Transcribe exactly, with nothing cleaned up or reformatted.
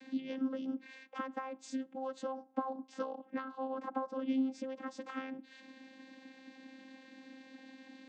艺人林，他在直播中暴走，然后他暴走原因是因为他是贪。